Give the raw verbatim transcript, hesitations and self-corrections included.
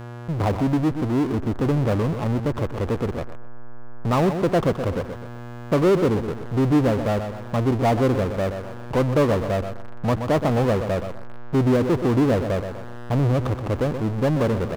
भाजी बिजी सगळी एकीकडेन घालून आमी ते खतखतें करतात. नांवूच ताका खतखतें. सगळे तरेचे दुदी घालतात, मागीर गाजर घालतात, गड्डो घालतात, मस्का सांगो घालतात, दुदयाच्यो फोडी घालतात आनी हें खतखतें एकदम बरें जाता.